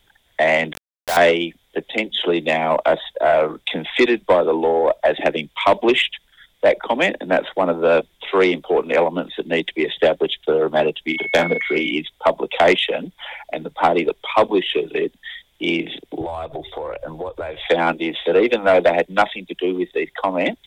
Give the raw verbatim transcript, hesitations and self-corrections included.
and they potentially now are, are considered by the law as having published that comment, and that's one of the three important elements that need to be established for a matter to be defamatory is publication, and the party that publishes it is liable for it. And what they've found is that even though they had nothing to do with these comments,